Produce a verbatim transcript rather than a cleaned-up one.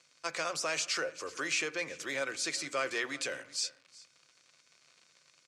dot com slash trip for free shipping and three hundred sixty-five day returns.